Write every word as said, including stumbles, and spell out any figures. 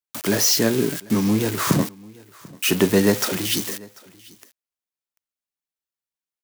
glacial me mouilla le front. Je devais être livide.